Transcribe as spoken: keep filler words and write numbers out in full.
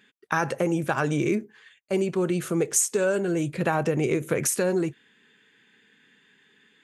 add any value. Anybody from externally could add any, for externally